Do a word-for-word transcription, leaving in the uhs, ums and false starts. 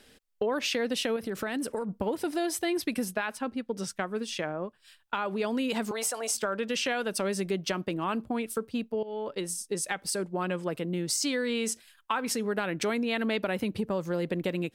or share the show with your friends, or both of those things, because that's how people discover the show. Uh, we only have recently started a show. That's always a good jumping on point for people, is, is episode one of like a new series. Obviously, we're not enjoying the anime, but I think people have really been getting